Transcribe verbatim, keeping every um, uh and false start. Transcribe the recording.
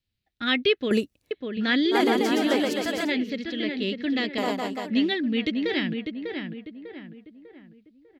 അടിപൊളി. നല്ല രുചിയുള്ള ഇഷ്ടത്തിനനുസരിച്ചുള്ള കേക്ക് ഉണ്ടാക്കാൻ നിങ്ങൾ മിടുക്കരാണ്.